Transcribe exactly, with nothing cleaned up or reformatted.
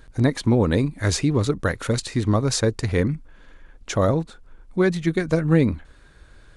The next morning, as he was at breakfast, his mother said to him, "Child, where did you get that ring?"